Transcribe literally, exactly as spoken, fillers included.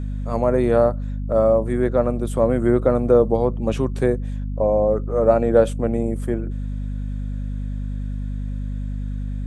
हमारे यहाँ अ, विवेकानंद, स्वामी विवेकानंद बहुत मशहूर थे, और रानी रासमणी, फिर